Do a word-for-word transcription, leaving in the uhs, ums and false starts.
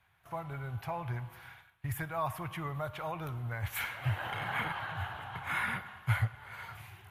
responded and told him, he said, oh, I thought you were much older than that.